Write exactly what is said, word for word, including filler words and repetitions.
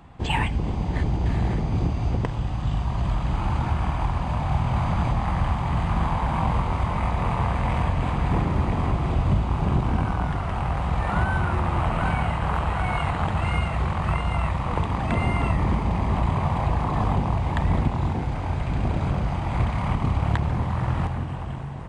Darren.